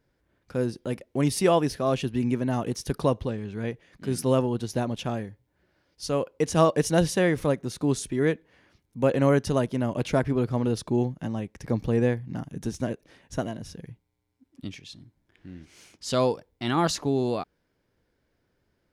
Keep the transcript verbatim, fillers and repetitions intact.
Because, like, when you see all these scholarships being given out, it's to club players, right? Because mm-hmm. the level is just that much higher. So it's how it's necessary for, like, the school spirit. But in order to, like, you know, attract people to come to the school and, like, to come play there, nah, it's just not, it's not that necessary. Interesting. Hmm. So in our school,